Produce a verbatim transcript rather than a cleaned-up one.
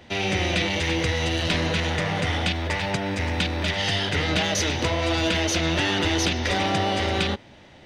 As a boy, as a man, as a girl.